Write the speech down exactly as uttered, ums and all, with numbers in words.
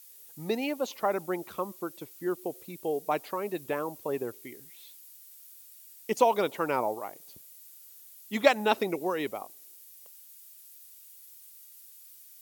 Many of us try to bring comfort to fearful people by trying to downplay their fears. It's all going to turn out all right. You've got nothing to worry about.